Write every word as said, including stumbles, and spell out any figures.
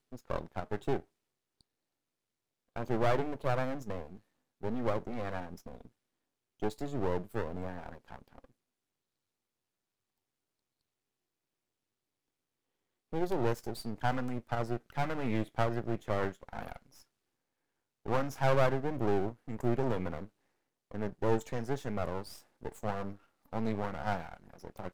is called copper two. After writing the cation's name, then you write the anion's name, just as you would for any ionic compound. Here's a list of some commonly, posi- commonly used positively charged ions. The ones highlighted in blue include aluminum, and the, those transition metals that form only one ion, as I talked